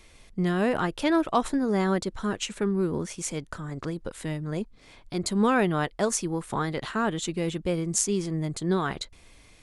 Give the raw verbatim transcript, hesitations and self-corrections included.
"No, I cannot often allow a departure from rules," he said kindly but firmly, "and tomorrow night Elsie will find it harder to go to bed in season than tonight."